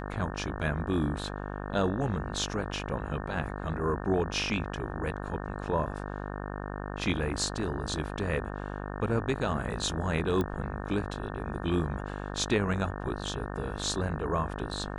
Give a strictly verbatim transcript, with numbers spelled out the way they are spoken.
caoutchouc bamboos. A woman stretched on her back under a broad sheet of red cotton cloth. She lay still as if dead, but her big eyes, wide open, glittered in the gloom, staring upwards at the slender rafters.